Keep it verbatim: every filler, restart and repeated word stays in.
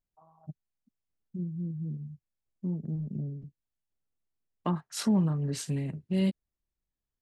うんうんうん。うんうんうん。あ、そうなんですね。へえ。